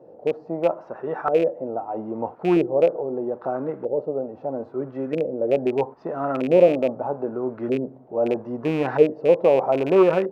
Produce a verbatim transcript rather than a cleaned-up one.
kursiga saxiixaya in la cayimo kuwii hore oo la yaqaanay boqol soddon iyo shan aan soo jeedin in laga dhigo si aanan muran dambe hadda loo gelin waa la diidan yahay sababtoo waxa la leeyahay